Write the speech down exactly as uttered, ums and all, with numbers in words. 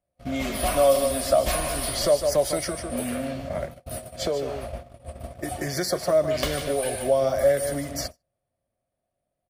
Yeah. No, it was in South Central. South, South Central? Mm-hmm. All right. So, is this a prime example of why athletes